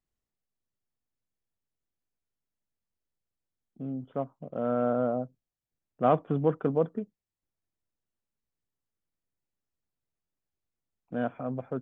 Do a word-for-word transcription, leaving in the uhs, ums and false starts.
مم، صح. آه... لعبت سبورك البارتي. آه، بحب